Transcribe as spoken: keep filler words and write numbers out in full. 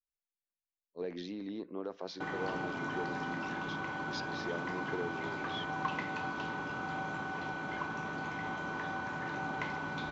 L'exili no era fàcil per a la majoria de fugis, especialment per als nens.